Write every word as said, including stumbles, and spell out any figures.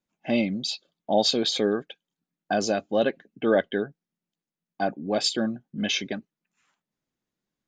Hames also served as athletic director at Western Michigan.